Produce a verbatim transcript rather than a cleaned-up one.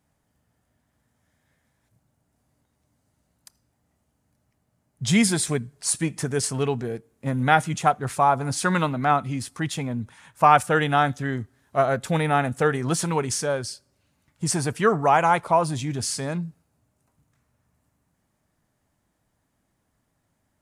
Jesus would speak to this a little bit in Matthew chapter five. In the Sermon on the Mount, he's preaching in five thirty-nine through uh, twenty-nine and thirty. Listen to what he says. He says, if your right eye causes you to sin,